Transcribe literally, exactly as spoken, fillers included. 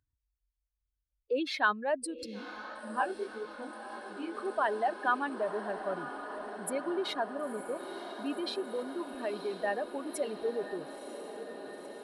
এই সাম্রাজ্যটি ভারতে প্রথম দীর্ঘ পাল্লার কামান ব্যবহার করে, যেগুলি সাধারণত বিদেশী বন্দুকধারীদের দ্বারা পরিচালিত হতো।